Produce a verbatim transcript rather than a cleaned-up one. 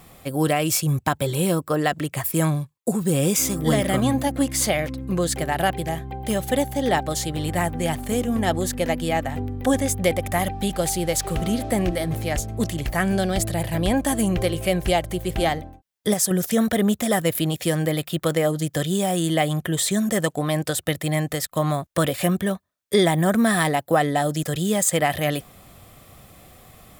Segura y sin papeleo con la aplicación V S Welcome. La herramienta Quick Search, búsqueda rápida, te ofrece la posibilidad de hacer una búsqueda guiada. Puedes detectar picos y descubrir tendencias utilizando nuestra herramienta de inteligencia artificial. La solución permite la definición del equipo de auditoría y la inclusión de documentos pertinentes como, por ejemplo, la norma a la cual la auditoría será realizada.